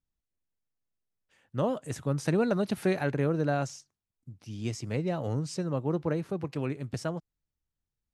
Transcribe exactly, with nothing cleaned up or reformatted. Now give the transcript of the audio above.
No, es cuando salimos en la noche fue alrededor de las diez y media, once, no me acuerdo por ahí fue porque volvi- empezamos.